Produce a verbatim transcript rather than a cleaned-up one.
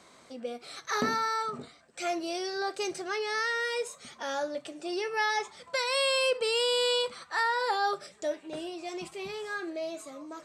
baby. Oh, can you look into my eyes? I'll look into your eyes, baby. Oh, don't need anything on me, so much.